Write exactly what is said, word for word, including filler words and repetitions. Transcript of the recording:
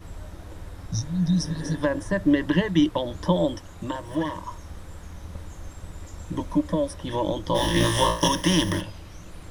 Jean douze, verset vingt-sept, mes brebis entendent ma voix. Beaucoup pensent qu'ils vont entendre une voix audible.